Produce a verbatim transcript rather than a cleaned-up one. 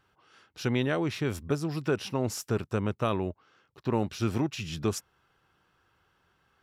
przemieniały się w bezużyteczną stertę metalu, którą przywrócić do